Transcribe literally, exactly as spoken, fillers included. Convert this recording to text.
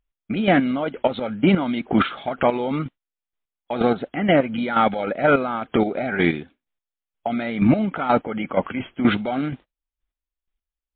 milyen nagy az a dinamikus hatalom, az az energiával ellátó erő, amely munkálkodik a Krisztusban,